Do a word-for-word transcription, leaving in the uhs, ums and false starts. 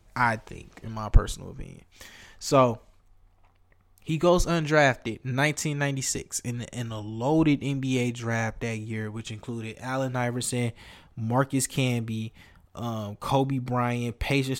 I think, in my personal opinion. So he goes undrafted in nineteen ninety-six in, in a loaded N B A draft that year, which included Allen Iverson, Marcus Camby, um, Kobe Bryant, Peja